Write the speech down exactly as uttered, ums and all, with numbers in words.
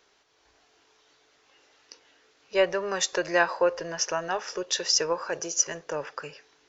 Я думаю, что для охоты на слонов лучше всего ходить с винтовкой.